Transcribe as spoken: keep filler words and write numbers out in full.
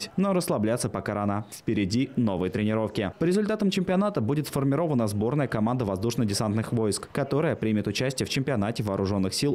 Но расслабляться пока рано. Впереди новые тренировки. По результатам чемпионата будет сформирована сборная команда воздушно-десантных войск, которая примет участие в чемпионате вооруженных сил